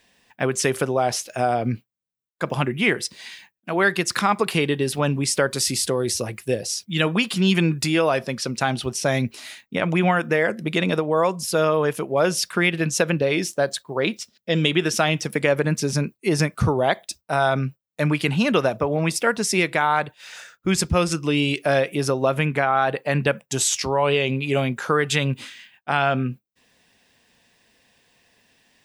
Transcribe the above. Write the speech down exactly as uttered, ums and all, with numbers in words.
I would say, for the last um, couple hundred years. Now, where it gets complicated is when we start to see stories like this. You know, we can even deal, I think, sometimes with saying, yeah, we weren't there at the beginning of the world. So if it was created in seven days, that's great. And maybe the scientific evidence isn't isn't correct. Um, and we can handle that. But when we start to see a God who supposedly uh, is a loving God end up destroying, you know, encouraging um